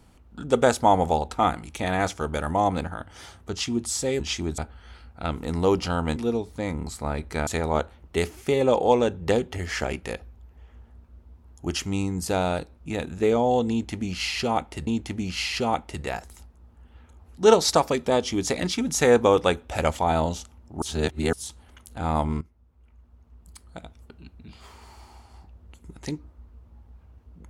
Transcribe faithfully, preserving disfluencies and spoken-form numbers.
the best mom of all time. You can't ask for a better mom than her. But she would say, she would, um, in Low German, little things like, uh, say a lot, de viele alle Deuterscheite, which means, uh, yeah, they all need to be shot to need to be shot to death. Little stuff like that she would say, and she would say about like pedophiles, um, I think